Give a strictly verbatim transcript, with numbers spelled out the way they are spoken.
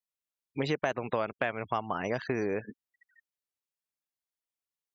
ไม่ใช่แปลตรงตัวนะแปลเป็นความหมายก็คือ